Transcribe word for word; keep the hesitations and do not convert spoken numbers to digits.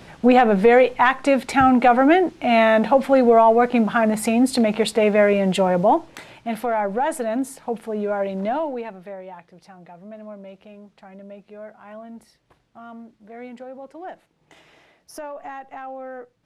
We have a very active town government, and hopefully we're all working behind the scenes to make your stay very enjoyable. And for our residents, hopefully you already know we have a very active town government, and we're making, trying to make your island um, very enjoyable to live. So at our